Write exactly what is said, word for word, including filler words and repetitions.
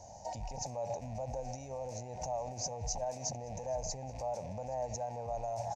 की किस्मत बदल दी और ये था उन्नीस सौ छियालीस में दरिया सिंध पर बनाया जाने वाला